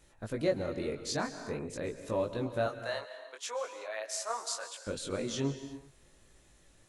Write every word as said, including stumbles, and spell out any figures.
I forget now the exact things I thought and felt then, but surely I had some such persuasion.